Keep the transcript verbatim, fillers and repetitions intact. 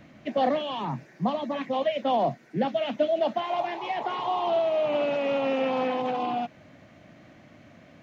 Roa, balón para Claudito, la para el segundo palo, Mendieta, ¡gol!